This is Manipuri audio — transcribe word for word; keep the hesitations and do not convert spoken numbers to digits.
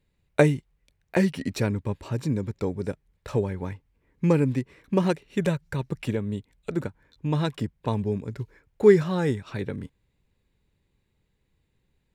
ꯑꯩ ꯑꯩꯒꯤ ꯏꯆꯥꯅꯨꯄꯥ ꯐꯥꯖꯤꯟꯅꯕ ꯇꯧꯕꯗ ꯊꯋꯥꯏ ꯋꯥꯏ ꯃꯔꯝꯗꯤ ꯃꯍꯥꯛ ꯍꯤꯗꯥꯛ ꯀꯥꯞꯄ ꯀꯤꯔꯝꯃꯤ ꯑꯗꯨꯒ ꯃꯍꯥꯛꯀꯤ ꯄꯥꯝꯕꯣꯝ ꯑꯗꯨ ꯀꯣꯏꯍꯥꯏ-ꯍꯥꯏꯔꯝꯃꯤ꯫